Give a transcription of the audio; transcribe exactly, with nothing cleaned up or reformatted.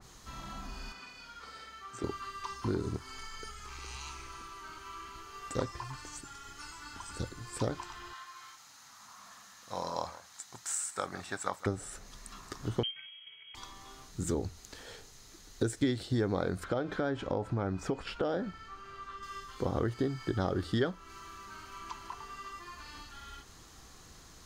So. Zack. Zack, zack. Oh, ups, da bin ich jetzt auf das... So. Jetzt gehe ich hier mal in Frankreich auf meinem Zuchtstall. Wo habe ich den? Den habe ich hier.